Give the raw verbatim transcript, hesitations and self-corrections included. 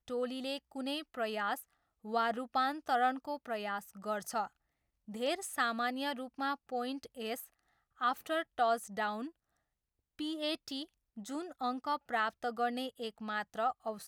टोलीले कुनै प्रयास वा रूपान्तरणको प्रयास गर्छ, धेर सामान्य रूपमा point S, after touchdown, PAT, जुन अङ्क प्राप्त गर्ने एक मात्र अवसर।